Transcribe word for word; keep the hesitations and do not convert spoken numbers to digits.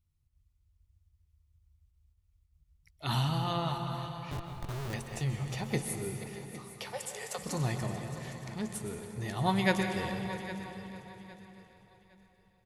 ああ、やってみよう。キャベツ、キャベツ入れたことないかも。キャベツね、甘みが出て、